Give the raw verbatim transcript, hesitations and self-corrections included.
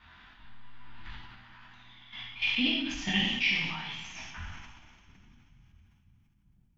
Фильм с Рэйчел Вайс.